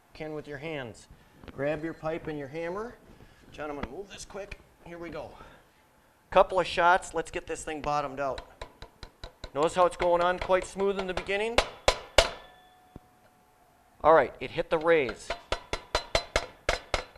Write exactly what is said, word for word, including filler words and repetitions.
in with your hands. Grab your pipe and your hammer. John, I'm going to move this quick. Here we go. Couple of shots. Let's get this thing bottomed out. Notice how it's going on quite smooth in the beginning? All right, it hit the raise.